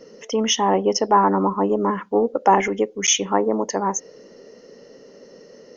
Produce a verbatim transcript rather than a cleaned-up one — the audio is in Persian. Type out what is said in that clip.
گفتیم شرایط برنامه‌های محبوب بر روی گوشی‌های متوسط